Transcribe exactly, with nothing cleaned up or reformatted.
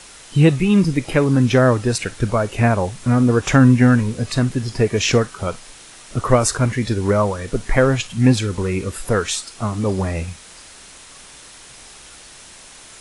He had been to the Kilimanjaro district to buy cattle, and on the return journey attempted to take a shortcut across country to the railway, but perished miserably of thirst on the way.